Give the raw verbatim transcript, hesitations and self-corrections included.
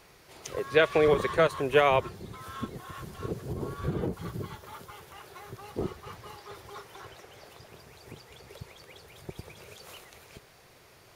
It definitely was a custom job.